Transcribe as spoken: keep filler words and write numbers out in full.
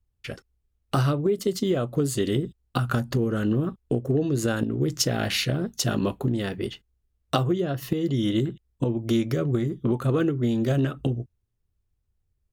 ahabw'eki eki yakozire akatooranwa okuba omuzaani w'ekyasha kya makumi abiri. Ahu yafeeriire obugiiga bwe bukaba nibwingana obu